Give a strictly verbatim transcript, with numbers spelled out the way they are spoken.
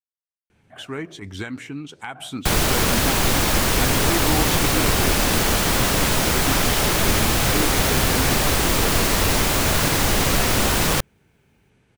tax rates, exemptions, absence of